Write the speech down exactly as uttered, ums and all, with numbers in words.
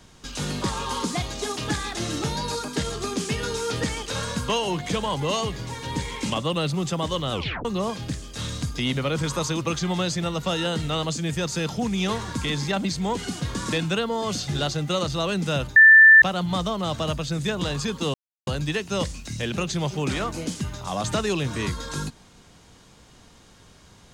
Vogue, come on, Vogue. Madonna es mucha Madonna. Y me parece estar seguro. Próximo mes, si nada falla, nada más iniciarse junio, que es ya mismo, tendremos las entradas a la venta para Madonna, para presenciarla, insisto, en directo el próximo julio a l'Estadi Olímpic.